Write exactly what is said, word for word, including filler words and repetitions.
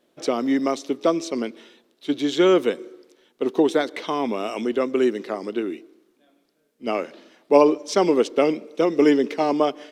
time you must have done something to deserve it. But of course that's karma, and we don't believe in karma, do we? No. Well, some of us don't, don't believe in karma.